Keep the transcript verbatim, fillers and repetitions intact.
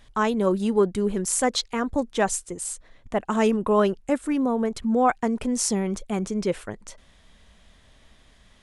I know you will do him such ample justice that I am growing every moment more unconcerned and indifferent.